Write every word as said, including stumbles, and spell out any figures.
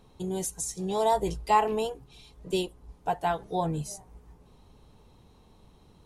y Nuestra Señora del Carmen de Patagones.